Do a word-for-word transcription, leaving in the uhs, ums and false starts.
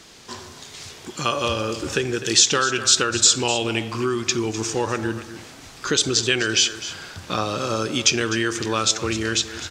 uh, thing that they started, started small, and it grew to over four hundred Christmas dinners uh, each and every year for the last twenty years.